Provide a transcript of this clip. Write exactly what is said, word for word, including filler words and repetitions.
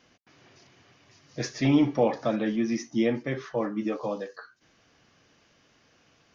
Streaming Portal uses the M P four video codec.